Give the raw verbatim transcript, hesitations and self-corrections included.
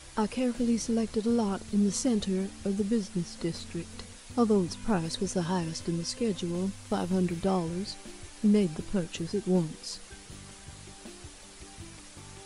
I carefully selected a lot in the center of the business district. Although its price was the highest in the schedule, five hundred dollars, made the purchase at once.